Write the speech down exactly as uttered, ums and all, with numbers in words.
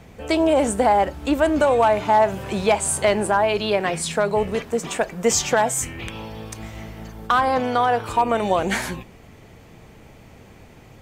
The thing is that even though I have, yes, anxiety and I struggled with this, this stress, I am not a common one.